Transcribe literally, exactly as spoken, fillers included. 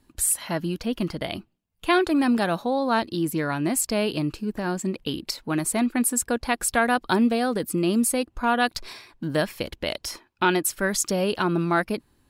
steps have you taken today? Counting them got a whole lot easier on this day in two thousand eight when a San Francisco tech startup unveiled its namesake product, the Fitbit. On its first day on the market,